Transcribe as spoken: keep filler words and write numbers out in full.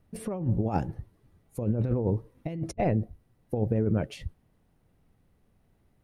from one for not at all and ten for very much.